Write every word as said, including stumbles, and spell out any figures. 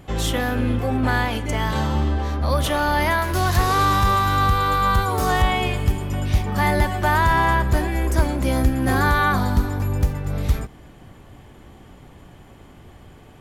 全部卖掉，哦，这样多好喂，快来吧，奔腾电脑。